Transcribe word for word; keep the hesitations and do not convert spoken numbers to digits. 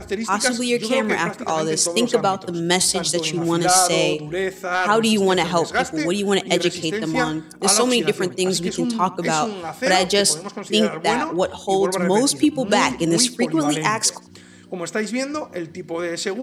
Possibly your camera after all this. Think about the message that you want to say. How do you want to help people? What do you want to educate them on? There's so many different things we can talk about, but I just think that what holds most people back in this frequently asked